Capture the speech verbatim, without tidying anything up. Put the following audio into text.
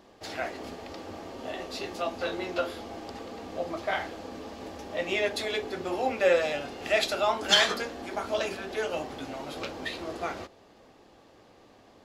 krijgen. Het zit wat minder op elkaar. En hier natuurlijk de beroemde restaurantruimte. Je mag wel even de deur open doen, anders wordt het misschien wat warm.